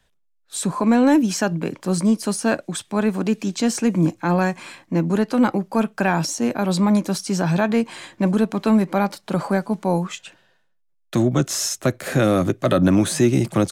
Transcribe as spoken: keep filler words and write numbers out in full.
Suchomilné výsadby, to zní, co se úspory vody týče, slibně, ale nebude to na úkor krásy a rozmanitosti zahrady, nebude potom vypadat trochu jako poušť? To vůbec tak vypadat nemusí. Konec